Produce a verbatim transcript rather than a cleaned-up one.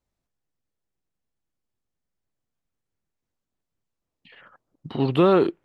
Burada